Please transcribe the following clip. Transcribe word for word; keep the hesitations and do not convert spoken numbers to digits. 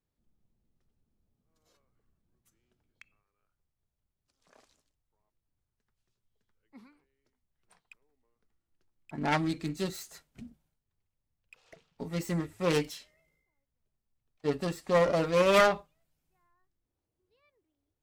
And now we can just put this in the fridge. So just go away.